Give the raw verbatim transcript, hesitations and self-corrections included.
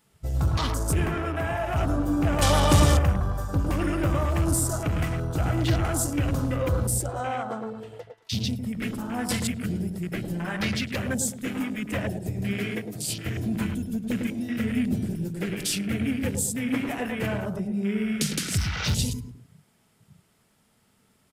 Çiçek gibi tazecik, kıymetli bir tanecik, ana sütü gibi tertemiz. Dudu dudu dillerin kırı kırı çimeni, gözleri derya deniz.